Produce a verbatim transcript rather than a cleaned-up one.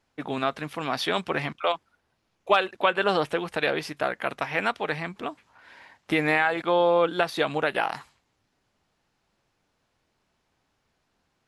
alguna otra información. Por ejemplo, ¿cuál, cuál de los dos te gustaría visitar? Cartagena, por ejemplo, tiene algo, la ciudad murallada.